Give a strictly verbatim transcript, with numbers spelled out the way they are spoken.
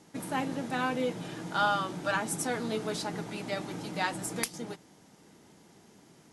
Excited about it, um, but I certainly wish I could be there with you guys, especially with